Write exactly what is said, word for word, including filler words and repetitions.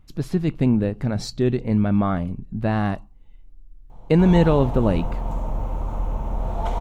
specific thing that kind of stood in my mind, that in the middle of the lake,